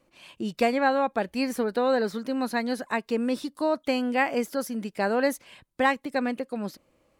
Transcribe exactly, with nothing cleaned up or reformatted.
y que ha llevado a partir, sobre todo de los últimos años, a que México tenga estos indicadores prácticamente como